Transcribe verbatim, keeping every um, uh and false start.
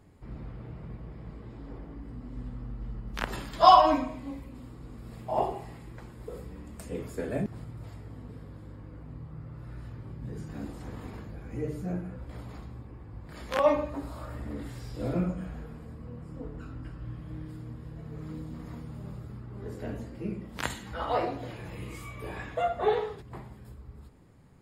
Oh! Oh! Excelente. Descansa la cabeza. Oh! Eso. Descansa aquí. Ay. Ahí está.